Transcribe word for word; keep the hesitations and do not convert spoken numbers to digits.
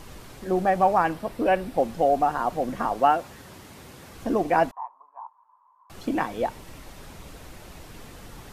รู้ไหมเมื่อวานเพื่อนผมโทรมาหาผมถามว่าสรุปงานแต่งมึงอะที่ไหนอะ